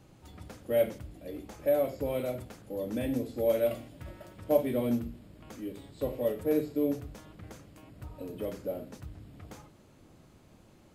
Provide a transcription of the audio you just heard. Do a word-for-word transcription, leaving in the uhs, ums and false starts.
grab a power slider or a manual slider, pop it on your soft rider pedestal, and the job's done.